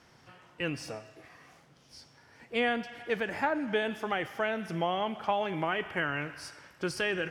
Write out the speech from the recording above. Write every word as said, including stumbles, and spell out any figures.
incest. And if it hadn't been for my friend's mom calling my parents to say that